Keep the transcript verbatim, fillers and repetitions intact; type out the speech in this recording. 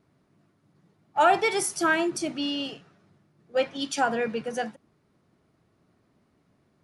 Or they're destined to be with each other because of